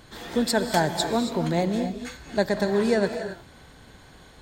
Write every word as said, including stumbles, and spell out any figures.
concertats o en conveni, la categoria de